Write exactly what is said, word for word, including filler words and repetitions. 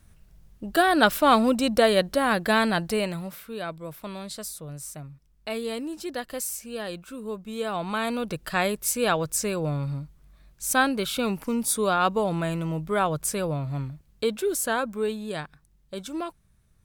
Ghana fa ahodi da yɛ da a Ghana de ne ho free aborɔfo no nhyeso nsɛm. Ɛyɛ anigye da kɛse a eduru hɔ bi a ɔman no de kae te a wɔte wɔn ho. Sande hwɛ mpuntu a aba ɔman no mu bere a wɔte wɔn ho no. Eduru saa bere yi a adwuma